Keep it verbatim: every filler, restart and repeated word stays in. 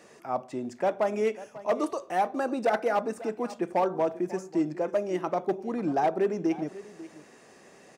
आप चेंज कर पाएंगे। और दोस्तों ऐप में भी जाके आप इसके कुछ डिफॉल्ट वॉच फेसेस चेंज कर पाएंगे। यहाँ पे आपको पूरी लाइब्रेरी देखने